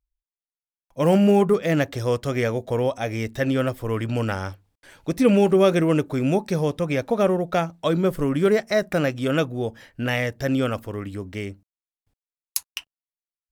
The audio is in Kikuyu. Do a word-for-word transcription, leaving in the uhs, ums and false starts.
Oro mundu ena kihoto gia gukorwo agitanio na bururi muna. Gutire mundu wagirwo ni kuimwo kihoto gia kugaruruka oime bururi uria etanagio naguo na etanio na bururi ungi.